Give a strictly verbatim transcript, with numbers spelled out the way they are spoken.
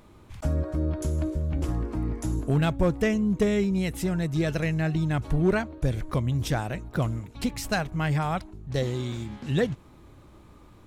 Una potente iniezione di adrenalina pura per cominciare con Kickstart My Heart dei Led